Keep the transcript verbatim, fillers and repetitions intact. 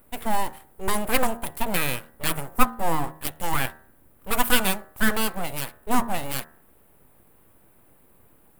ก็คือมึงถ้ามึงติดขึ้นมาหมายถึงพวกกูไอ้ตัวแล้วก็แค่นั้นพ่อแม่กูเนี่ยลูกกูเนี่ย